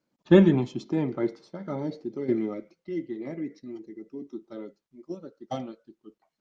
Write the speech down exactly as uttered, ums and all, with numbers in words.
Selline süsteem paistis väga hästi toimivat, keegi ei närvitsenud ega tuututanud ning oodati kannatlikult.